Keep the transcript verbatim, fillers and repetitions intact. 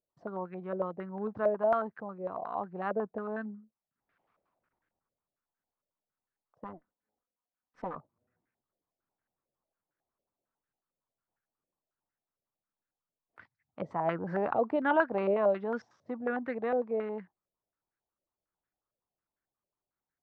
O sea, como que yo lo tengo ultra vetado, es como que, oh, qué lata este weón. Sí, sí, exacto. O sea, aunque no lo creo, yo simplemente creo que